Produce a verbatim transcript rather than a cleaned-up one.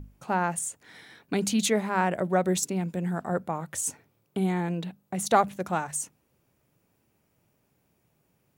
class, my teacher had a rubber stamp in her art box, and I stopped the class.